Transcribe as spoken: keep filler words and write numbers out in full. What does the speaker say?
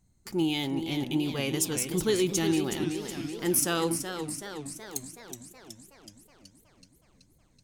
me in in any way. This was completely genuine. And so